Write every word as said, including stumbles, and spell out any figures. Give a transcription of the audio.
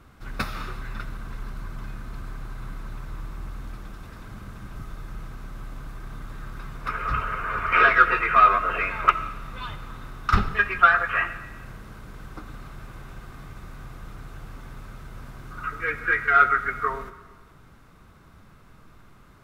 fifty-five on the scene. fifty-five again. Okay, take hazard control.